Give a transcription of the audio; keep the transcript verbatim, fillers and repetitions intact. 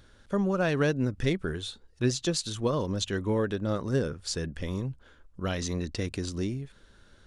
"From what I read in the papers, it is just as well Mister Gore did not live," said Payne, rising to take his leave.